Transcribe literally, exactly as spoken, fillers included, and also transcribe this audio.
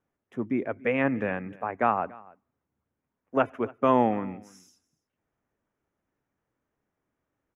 to be abandoned by God, left with bones.